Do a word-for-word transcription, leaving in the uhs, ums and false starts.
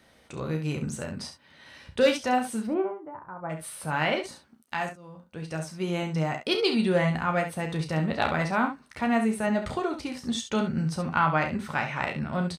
gegeben sind. Durch das Wählen der Arbeitszeit, also durch das Wählen der individuellen Arbeitszeit durch deinen Mitarbeiter, kann er sich seine produktivsten Stunden zum Arbeiten freihalten. Und